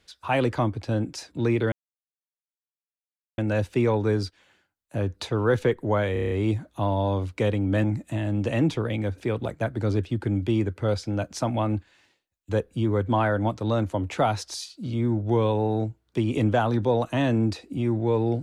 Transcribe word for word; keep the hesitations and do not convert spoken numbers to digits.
highly competent leader in their field is a terrific way of getting men and entering a field like that, because if you can be the person that someone that you admire and want to learn from trusts, you will be invaluable and you will